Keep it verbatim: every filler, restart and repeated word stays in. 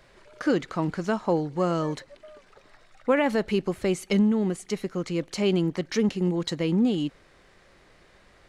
could conquer the whole world. Wherever people face enormous difficulty obtaining the drinking water they need,